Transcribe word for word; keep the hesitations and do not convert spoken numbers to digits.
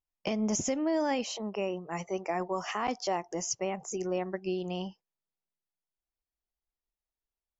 In the simulation game, I think I will hijack this fancy Lamborghini.